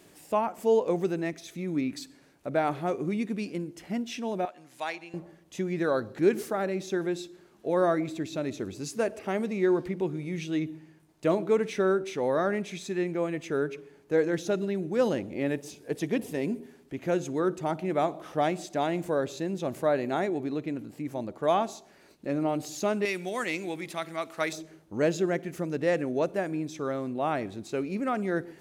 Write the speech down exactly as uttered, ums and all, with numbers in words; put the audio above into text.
thoughtful over the next few weeks about how, who you could be intentional about inviting to either our Good Friday service or our Easter Sunday service. This is that time of the year where people who usually don't go to church or aren't interested in going to church, they're, they're suddenly willing. And it's it's a good thing because we're talking about Christ dying for our sins on Friday night. We'll be looking at the thief on the cross. And then on Sunday morning, we'll be talking about Christ resurrected from the dead and what that means for our own lives. And so even on your